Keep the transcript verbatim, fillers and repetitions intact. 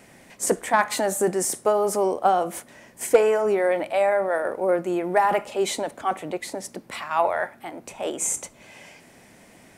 Subtraction is the disposal of failure and error, or the eradication of contradictions to power and taste.